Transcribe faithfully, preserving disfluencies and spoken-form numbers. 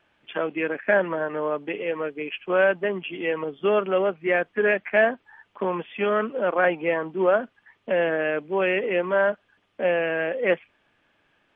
چاودێرەکانمانەوە بە ئێمە گەیشتووە دەنجی ئێمە زۆر لەوە زیاترە کە کۆمسیۆن ڕایگەیاندووە بۆیە ئێمە